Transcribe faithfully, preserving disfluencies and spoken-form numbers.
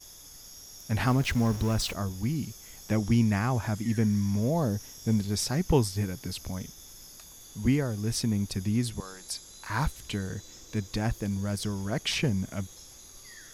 And how much more blessed are we that we now have even more than the disciples did at this point. We are listening to these words after the death and resurrection of